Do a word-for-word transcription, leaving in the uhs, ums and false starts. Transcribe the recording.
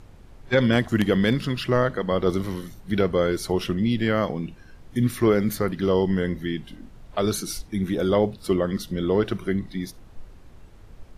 Sehr merkwürdiger Menschenschlag, aber da sind wir wieder bei Social Media und Influencer, die glauben irgendwie, alles ist irgendwie erlaubt, solange es mir Leute bringt, die es